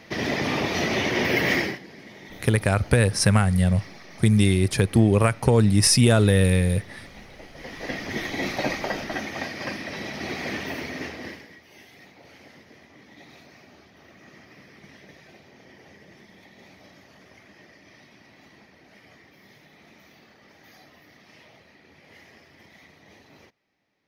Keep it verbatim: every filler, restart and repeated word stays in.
che le carpe se magnano. Quindi cioè tu raccogli sia le